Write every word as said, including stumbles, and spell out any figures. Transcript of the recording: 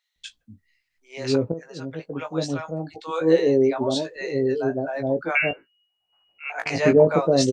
Y Y esa esa en esa en esa película película muestra un muestra un poquito, poquito, eh, eh, digamos, digamos, eh, eh, la la la la época, época aquella aquella época época donde donde